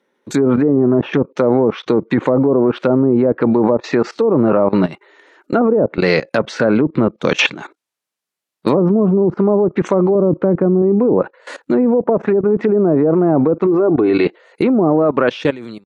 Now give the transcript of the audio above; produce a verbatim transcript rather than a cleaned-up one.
Утверждение насчет того, что пифагоровы штаны якобы во все стороны равны, навряд ли абсолютно точно. Возможно, у самого Пифагора так оно и было, но его последователи, наверное, об этом забыли и мало обращали внимания.